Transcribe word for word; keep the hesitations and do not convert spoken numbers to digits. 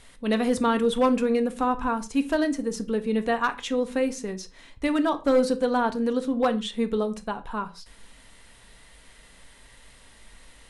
Whenever his mind was wandering in the far past, he fell into this oblivion of their actual faces. They were not those of the lad and the little wench who belonged to that past.